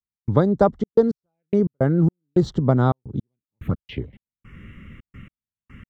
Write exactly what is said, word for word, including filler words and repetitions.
وۄنۍ تپچٮ۪ن سارنٕے برینڈن ہُنٛد لسٹ بناو یِمَن آفر چھِ۔